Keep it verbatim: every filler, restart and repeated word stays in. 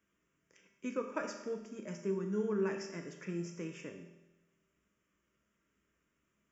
It got quite spooky as there were no lights at the train station.